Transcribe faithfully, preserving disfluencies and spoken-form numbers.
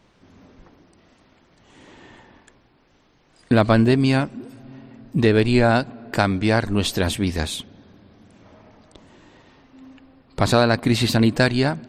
La pandemia debería cambiar nuestras vidas. Pasada la crisis sanitaria,